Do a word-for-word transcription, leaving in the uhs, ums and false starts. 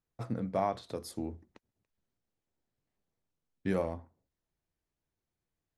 Sachen im Bad dazu. Ja.